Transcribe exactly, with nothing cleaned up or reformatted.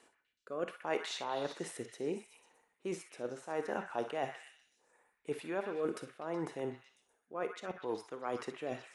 God fights shy of the city. He's t'other side up, I guess. If you ever want to find him, Whitechapel's the right address.